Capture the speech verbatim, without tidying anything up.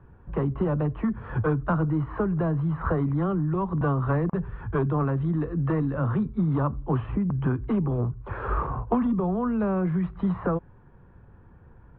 qui a été abattu euh, par des soldats israéliens lors d'un raid euh, dans la ville d'El Ri'ia, au sud de Hébron. Au Liban, la justice a